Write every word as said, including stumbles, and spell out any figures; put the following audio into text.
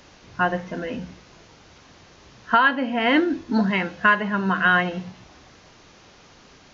هذا التمرين. هذا هم مهم، هذا هم معاني.